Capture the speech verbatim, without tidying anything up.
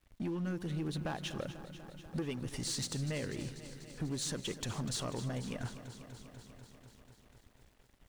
You will know that he was a bachelor, living with his sister Mary, who was subject to homicidal mania.